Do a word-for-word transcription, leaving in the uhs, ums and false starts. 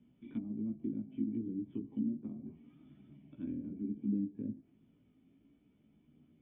O canal deu aquele artigo de lei sobre comentários. É, a jurisprudência é